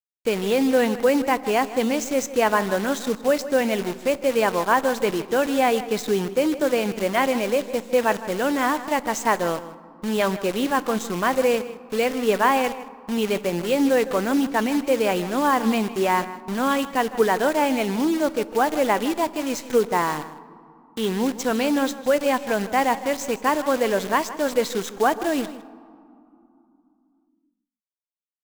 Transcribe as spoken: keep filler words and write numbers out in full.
Teniendo en cuenta que hace meses que abandonó su puesto en el bufete de abogados de Vitoria y que su intento de entrenar en el F C Barcelona ha fracasado, ni aunque viva con su madre, Claire Liebaert, ni dependiendo económicamente de Ainhoa Armentia, no hay calculadora en el mundo que cuadre la vida que disfruta. Y mucho menos puede afrontar hacerse cargo de los gastos de sus cuatro hijos.